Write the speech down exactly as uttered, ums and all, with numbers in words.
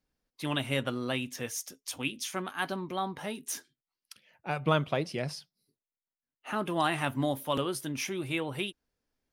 Do you want to hear the latest tweet from Adam Blumplate? Uh, Blumplate, yes. How do I have more followers than True Heel Heat?